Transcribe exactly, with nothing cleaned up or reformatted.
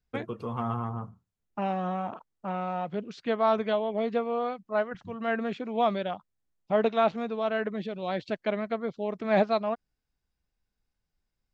मेरे को तो, हाँ हाँ हाँ। आ, आ, फिर उसके बाद क्या हुआ भाई, जब प्राइवेट स्कूल में एडमिशन हुआ मेरा, थर्ड क्लास में दोबारा एडमिशन हुआ, इस चक्कर में कभी फोर्थ में ऐसा ना हो